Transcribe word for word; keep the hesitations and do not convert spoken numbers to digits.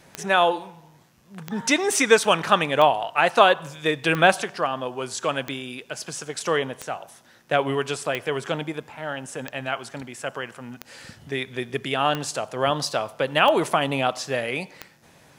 Now, didn't see this one coming at all. I thought the domestic drama was going to be a specific story in itself. That we were just like, there was going to be the parents, and, and that was going to be separated from the, the, the beyond stuff, the realm stuff. But now we're finding out today